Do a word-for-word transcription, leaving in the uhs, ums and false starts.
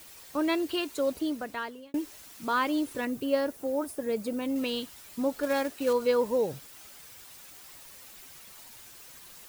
उन्हनि खे चोथीं battalion ॿारहीं frontier force regiment में मुक़ररु कयो वियो हो।